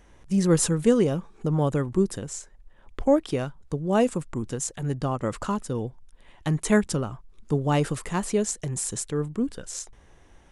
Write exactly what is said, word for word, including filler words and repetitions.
These were Servilia, the mother of Brutus, Porcia, the wife of Brutus and the daughter of Cato, and Tertulla, the wife of Cassius and sister of Brutus.